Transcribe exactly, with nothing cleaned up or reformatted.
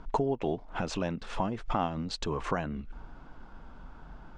Caudle has lent five pounds to a friend.